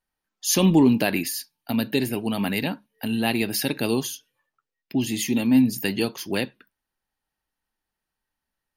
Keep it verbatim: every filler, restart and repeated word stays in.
Són voluntaris, amateurs d'alguna manera, en l'àrea de cercadors, posicionaments de llocs web...